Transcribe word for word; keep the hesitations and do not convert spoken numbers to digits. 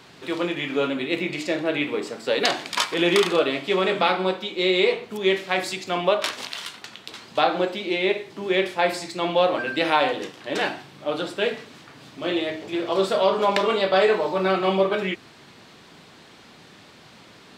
त्यो पनि रिड गर्ने फेरि यति डिस्टेन्समा रिड भइसक्छ हैन यसले रिड गरे के भने बागमती एए to eight five six number Bagmati AA to eight five six number भनेर देखायो यसले हैन अब जस्तै मैले यहाँ अब जस्तै अरु नम्बर पनि यहाँ बाहिर भएको नम्बर पनि रिड